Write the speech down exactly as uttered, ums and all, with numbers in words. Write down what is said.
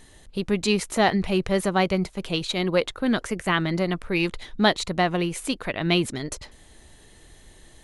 He produced certain papers of identification which Quinnox examined and approved, much to Beverly's secret amazement.